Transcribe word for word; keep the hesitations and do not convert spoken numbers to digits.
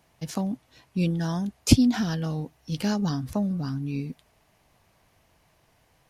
大風，元朗天下路而家橫風橫雨